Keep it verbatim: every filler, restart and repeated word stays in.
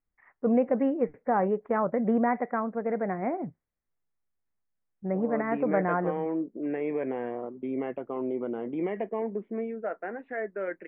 तुमने कभी इसका ये क्या होता है डीमैट अकाउंट वगैरह बनाया है? नहीं और बनाया तो डीमैट बना लो। अकाउंट नहीं बनाया, डीमैट अकाउंट नहीं बनाया। डीमैट अकाउंट उसमें यूज आता है ना शायद,